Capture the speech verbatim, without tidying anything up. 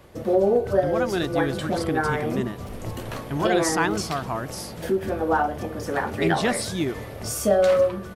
And what I'm going to do is we're just going to take a minute. And we're going to silence our hearts. Food from the wild, I think, was around three dollars. And just you. So...